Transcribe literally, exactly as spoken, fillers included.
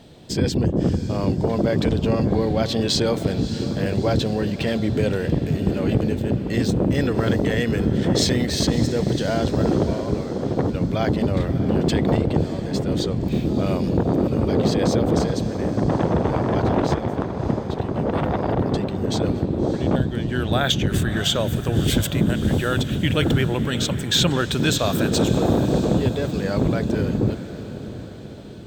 Assessment, um, going back to the drawing board, watching yourself and, and watching where you can be better, you know, even if it is in the running game and seeing, seeing stuff with your eyes running the ball or, you know, blocking or your technique and all that stuff. So, um, you know, like you said, self-assessment and uh, watching yourself and you can get better on critiquing yourself. Pretty darn good year last year for yourself with over fifteen hundred yards. You'd like to be able to bring something similar to this offense as well? Yeah, definitely. I would like to